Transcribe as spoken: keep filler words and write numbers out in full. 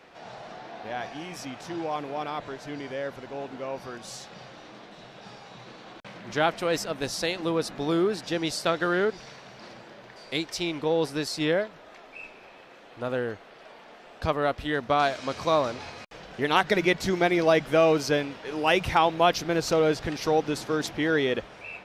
Yeah, easy two-on-one opportunity there for the Golden Gophers. Draft choice of the Saint Louis Blues, Jimmy Stungarud. eighteen goals this year. Another cover up here by McClellan. You're not going to get too many like those, and like how much Minnesota has controlled this first period.